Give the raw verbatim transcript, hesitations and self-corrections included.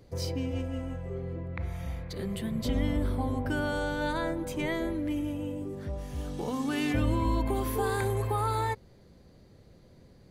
辗转之后各安天命，我未入过繁华。